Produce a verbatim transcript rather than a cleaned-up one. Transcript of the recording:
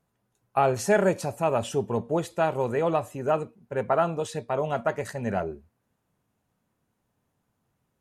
Al ser rechazada su propuesta, rodeó la ciudad preparándose para un ataque general.